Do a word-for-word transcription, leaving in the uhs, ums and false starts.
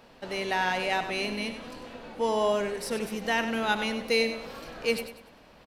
De la E A P N por solicitar nuevamente este